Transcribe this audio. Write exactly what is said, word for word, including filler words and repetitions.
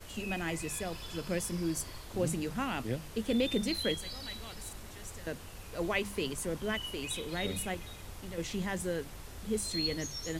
humanize yourself to the person who's causing mm-hmm. you harm, yeah. it can make a difference. Like, oh my God, this is just a, a white face or a black face, right? right? It's like, you know, she has a history and a, and a